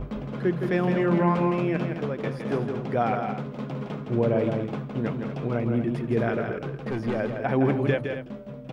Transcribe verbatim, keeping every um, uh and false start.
could fail me or wrong me, I feel like I still got what I, you know, what I needed to get out of it. Because yeah, I would def-